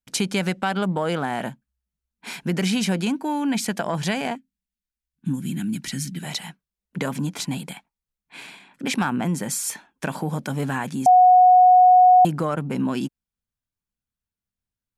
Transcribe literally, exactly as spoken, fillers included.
Určitě vypadl boiler. Vydržíš hodinku, než se to ohřeje? Mluví na mě přes dveře. Dovnitř nejde. Když má menzes, trochu ho to vyvádí z... Igor by mojí